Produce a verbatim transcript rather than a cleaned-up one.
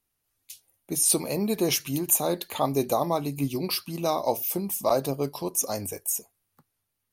Bis zum Ende der Spielzeit kam der damalige Jungspieler auf fünf weitere Kurzeinsätze.